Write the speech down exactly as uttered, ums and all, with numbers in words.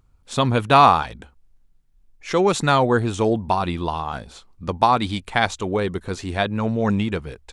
Some have died. Show us now where his old body lies, the body he cast away because he had no more need of it.